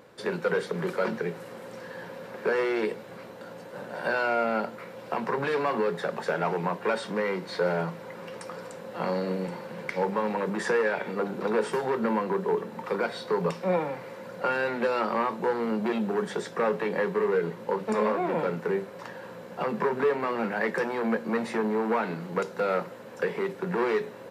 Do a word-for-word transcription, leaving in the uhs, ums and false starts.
interest of the country. Kay uh, ang problema god sa pasana ko mga classmates uh, ang ubang mga Bisaya nag nagasugod naman god kagasto ba. Mm. And uh, ang akong billboards are sprouting everywhere all throughout mm. the country. Ang problema nga na, I can you mention you one, but uh, I hate to do it.